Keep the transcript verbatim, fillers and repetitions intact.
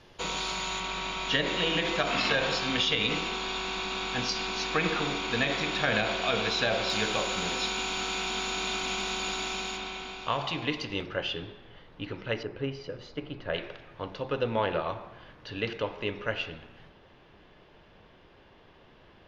Gently lift up the surface of the machine and sprinkle the negative toner over the surface of your documents. After you've lifted the impression, you can place a piece of sticky tape on top of the mylar to lift off the impression.